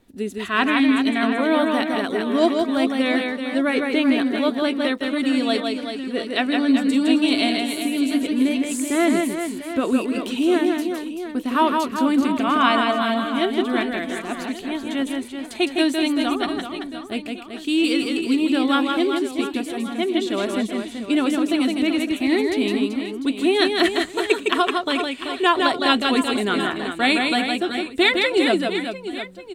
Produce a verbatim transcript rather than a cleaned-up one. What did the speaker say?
these patterns in our world that, that look like they're the right thing, that look like they're pretty, like, like everyone's doing it and it seems like it makes sense, but we, we can't, without going to God and allowing Him to direct our steps, we can't just take those things on. Like, He is, we need to allow Him to speak to us and Him to show us. And, you know, with something as big as parenting, we can't, like, out, like, not let God's voice in on that, right? Like, parenting is a